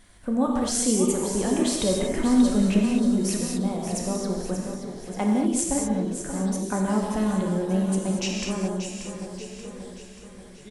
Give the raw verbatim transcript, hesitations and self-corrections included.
From what proceeds, it will be understood that combs were generally used with men as well as with women, and many specimens of combs are now found in the remains of ancient dwellings.